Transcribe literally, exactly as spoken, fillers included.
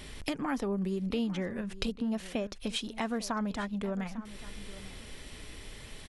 Aunt Martha would be in danger of taking a fit if she ever saw me talking to a man.